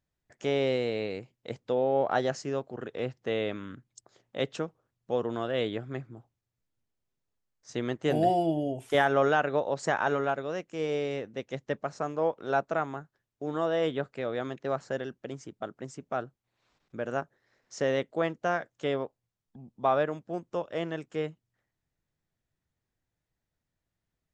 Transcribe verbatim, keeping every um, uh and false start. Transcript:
que esto haya sido ocurri- este, mm, hecho por uno de ellos mismos. ¿Sí me entiendes? Que a Uf. lo largo, o sea, a lo largo de que, de que esté pasando la trama, uno de ellos, que obviamente va a ser el principal principal, ¿verdad? Se dé cuenta que v- va a haber un punto en el que